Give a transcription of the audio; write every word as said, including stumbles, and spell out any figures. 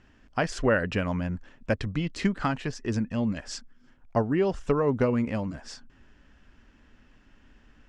I swear, gentlemen, that to be too conscious is an illness, a real thoroughgoing illness.